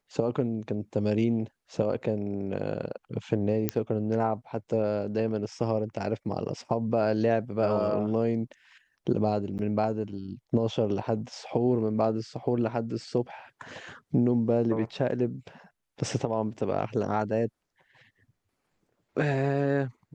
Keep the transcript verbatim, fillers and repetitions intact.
سواء كان كان تمارين، سواء كان آه، في النادي، سواء كنا بنلعب حتى دايما السهر، انت عارف، مع الأصحاب بقى، اللعب بقى اه. أونلاين. اللي بعد من بعد ال اتناشر لحد السحور، من بعد السحور لحد الصبح، النوم بقى اللي اه. بيتشقلب. بس طبعا بتبقى أحلى قعدات. آه